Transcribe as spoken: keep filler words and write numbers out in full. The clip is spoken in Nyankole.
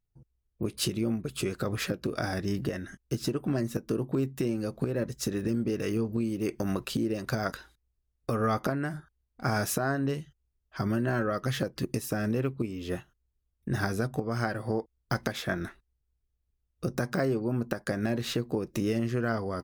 bukiri omu bicweka bushatu ahari igana, ekirikumanyisa turikwetenga kwerariikirira embeera y'obwire omu kiire nk'aka. Orwakana aha Sande hamwe n'aha Rwakashatu esande erikwija nihaza kuba hariho akashana. Otakaayebwa omutaka nari shekooti y'enjura aho